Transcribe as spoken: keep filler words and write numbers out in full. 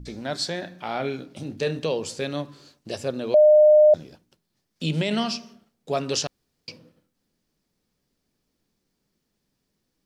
asignarse al intento obsceno de hacer negocio con la sanidad. Y menos cuando